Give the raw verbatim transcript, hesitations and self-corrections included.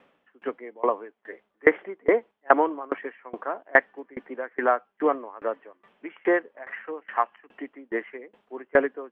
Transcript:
সূচকে বলা হয়েছে। দেশটিতে এমন মানুষের সংখ্যা এক কোটি তিরাশি লাখ চুয়ান্ন হাজার জন। বিশ্বের একশো সাতষট্টিটি দেশে পরিচালিত